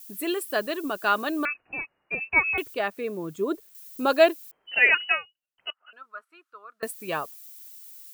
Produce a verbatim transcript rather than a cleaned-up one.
ضِلعہٕ صدر مقامن منٛز کیفے موجوٗد، مگر وصیح طور دٔستیاب۔